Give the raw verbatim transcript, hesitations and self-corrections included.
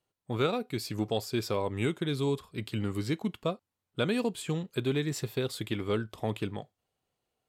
On verra que si vous pensez savoir mieux que les autres et qu'ils ne vous écoutent pas, la meilleure option est de les laisser faire ce qu'ils veulent tranquillement.